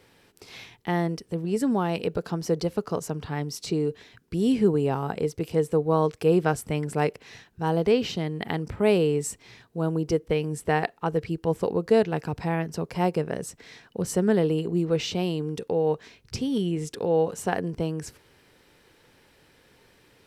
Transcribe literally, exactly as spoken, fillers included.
And the reason why it becomes so difficult sometimes to be who we are is because the world gave us things like validation and praise when we did things that other people thought were good, like our parents or caregivers. Or similarly, we were shamed or teased or certain things